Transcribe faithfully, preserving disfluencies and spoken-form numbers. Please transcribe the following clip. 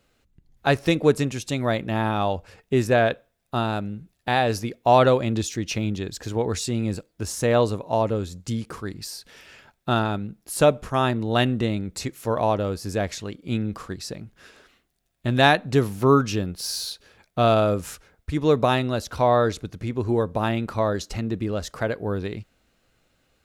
I think what's interesting right now is that um, as the auto industry changes, because what we're seeing is the sales of autos decrease, um, subprime lending to, for autos is actually increasing. And that divergence of people are buying less cars, but the people who are buying cars tend to be less creditworthy.